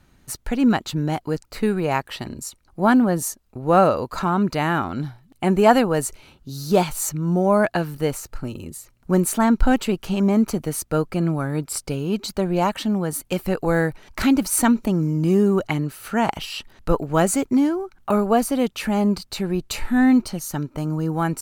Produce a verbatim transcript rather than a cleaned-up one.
was pretty much met with two reactions. One was, whoa, calm down. And the other was, yes, more of this, please. When slam poetry came into the spoken word stage, the reaction was if it were kind of something new and fresh. But was it new? Or was it a trend to return to something we once